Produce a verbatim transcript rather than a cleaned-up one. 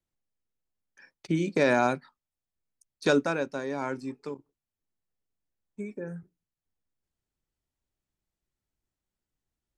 ठीक है यार, चलता रहता है ये हार जीत तो। ठीक है।